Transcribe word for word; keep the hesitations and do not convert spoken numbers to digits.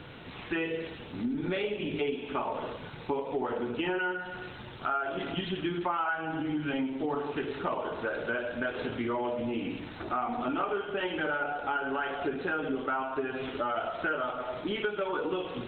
six, maybe eight colors. But for a beginner, uh, you, you should do fine using four to six colors. That, that, that should be all you need. Um, another thing that I, I'd like to tell you about this uh, setup, even though it looks